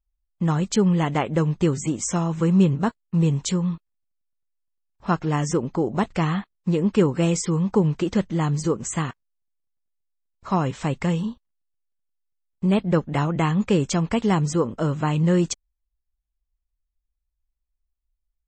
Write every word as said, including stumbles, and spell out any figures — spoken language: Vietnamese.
Nói chung là đại đồng tiểu dị so với miền Bắc, miền Trung. Hoặc là dụng cụ bắt cá, những kiểu ghe xuống cùng kỹ thuật làm ruộng xạ. Khỏi phải cấy. Nét độc đáo đáng kể trong cách làm ruộng ở vài nơi